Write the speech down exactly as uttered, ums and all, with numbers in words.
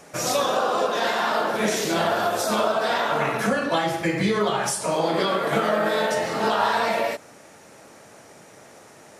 Slow down, Krishna, slow down. Or in current life, may be your last. All your current life.